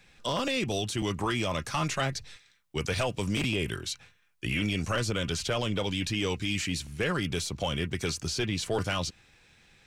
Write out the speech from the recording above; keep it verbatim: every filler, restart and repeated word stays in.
unable to agree on a contract with the help of mediators. The union president is telling W T O P she's very disappointed because the city's four thousand